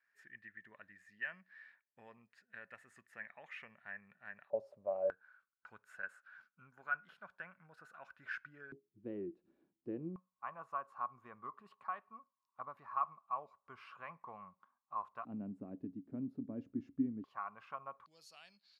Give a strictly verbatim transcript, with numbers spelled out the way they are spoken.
zu individualisieren. Und äh, das ist sozusagen auch schon ein, ein Auswahlprozess. Woran ich noch denken muss, ist auch die Spielwelt. Denn einerseits haben wir Möglichkeiten, aber wir haben auch Beschränkungen auf der anderen Seite. Die können zum Beispiel spielmechanischer Natur sein.